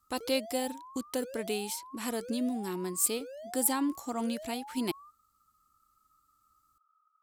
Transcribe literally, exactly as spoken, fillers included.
फातेहगढ़, उत्तर प्रदेश, भारतनि मुङा मोनसे गोजाम खरंनिफ्राय फैनाय।